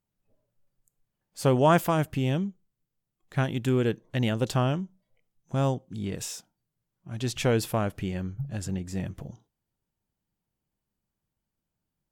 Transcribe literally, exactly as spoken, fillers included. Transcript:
So why five p.m? Can't you do it at any other time? Well, yes. I just chose five p.m. as an example.